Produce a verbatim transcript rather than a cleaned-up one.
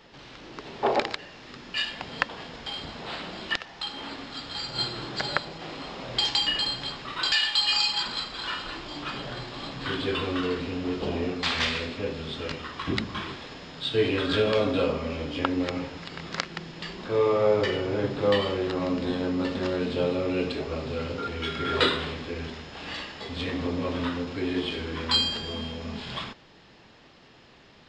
所以这样的这么个个用的么的加到了这个的这个的这个我们不必去